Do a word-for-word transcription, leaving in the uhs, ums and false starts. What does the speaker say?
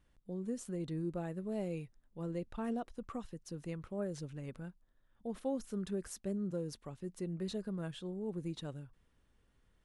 All this they do, by the way, while they pile up the profits of the employers of labor, or force them to expend those profits in bitter commercial war with each other.